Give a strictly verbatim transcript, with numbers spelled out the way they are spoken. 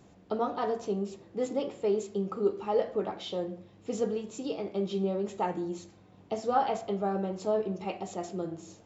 Among other things, this next phase include pilot production, feasibility and engineering studies, as well as environmental impact assessments.